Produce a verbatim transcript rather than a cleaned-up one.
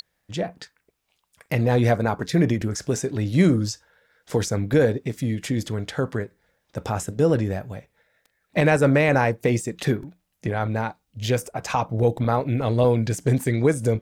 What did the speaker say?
reject. And now you have an opportunity to explicitly use for some good if you choose to interpret the possibility that way. And as a man, I face it too. You know, I'm not just atop woke mountain alone dispensing wisdom.